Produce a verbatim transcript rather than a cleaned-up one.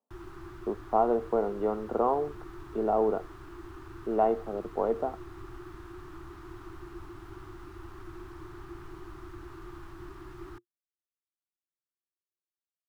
Sus padres fueron John Round y Laura, la hija del poeta